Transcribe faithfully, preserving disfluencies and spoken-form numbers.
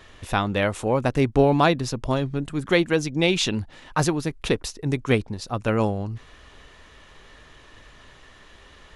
I found, therefore, that they bore my disappointment with great resignation, as it was eclipsed in the greatness of their own.